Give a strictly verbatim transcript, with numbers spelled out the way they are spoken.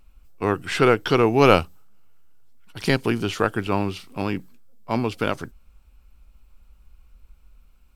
or shoulda, coulda, woulda. I can't believe this record's almost only almost been out for